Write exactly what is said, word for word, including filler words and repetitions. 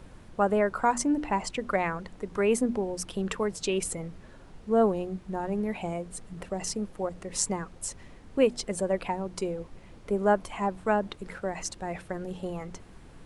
While they were crossing the pasture ground, the brazen bulls came towards Jason, lowing, nodding their heads, and thrusting forth their snouts, which, as other cattle do, they loved to have rubbed and caressed by a friendly hand.